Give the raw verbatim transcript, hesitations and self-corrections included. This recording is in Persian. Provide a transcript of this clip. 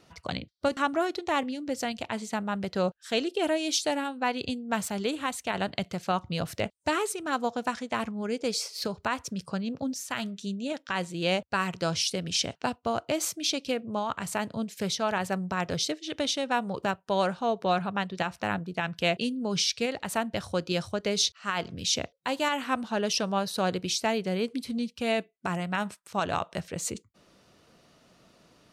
کنین. با همراهتون در میون بذارین که عزیزم من به تو خیلی گرایش دارم، ولی این مسئله‌ای هست که الان اتفاق میفته. بعضی مواقع وقتی در موردش صحبت میکنیم اون سنگینی قضیه برداشته میشه و باعث میشه که ما اصلا اون فشار ازمون برداشته بشه و, م... و بارها بارها من تو دفترم دیدم که این مشکل اصلا به خودی خودش حل میشه. اگر هم حالا شما سوال بیشتری دارید میتونید که برای من فالو آپ بفرستید.